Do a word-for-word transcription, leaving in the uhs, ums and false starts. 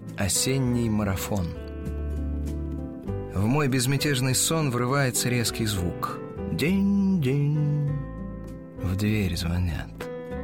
Осенний марафон. В мой безмятежный сон врывается резкий звук. День-день. В дверь звонят.